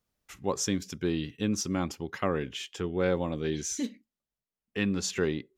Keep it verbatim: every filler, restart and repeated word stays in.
what seems to be insurmountable courage to wear one of these in the street